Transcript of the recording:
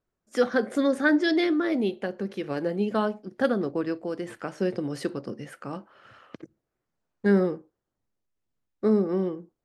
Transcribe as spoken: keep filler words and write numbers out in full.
ちょはそのさんじゅうねんまえに行った時は何がただのご旅行ですか？それともお仕事ですか？うん。うんうん。